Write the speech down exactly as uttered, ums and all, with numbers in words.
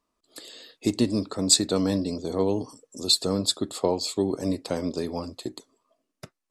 He didn't consider mending the hole; the stones could fall through any time they wanted.